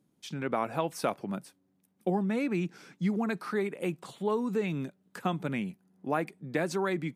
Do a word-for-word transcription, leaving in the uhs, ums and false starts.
about health supplements. Or maybe you want to create a clothing company like Desiree Buchanan